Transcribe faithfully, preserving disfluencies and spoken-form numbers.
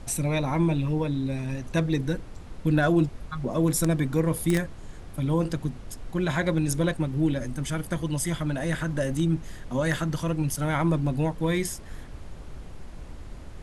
الثانويه العامه اللي هو ال- التابلت ده. كنا اول واول سنه بتجرب فيها، فاللي هو انت كنت كل حاجه بالنسبه لك مجهوله، انت مش عارف تاخد نصيحه من اي حد قديم او اي حد خرج من ثانويه عامه بمجموع كويس.